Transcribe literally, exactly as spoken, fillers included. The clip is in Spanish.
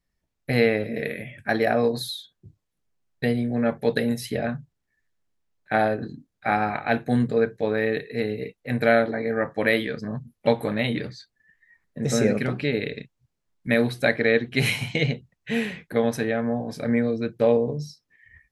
eh, aliados de ninguna potencia al, a- al punto de poder eh, entrar a la guerra por ellos, ¿no? O con ellos. Es Entonces creo cierto. que me gusta creer que como seríamos amigos de todos,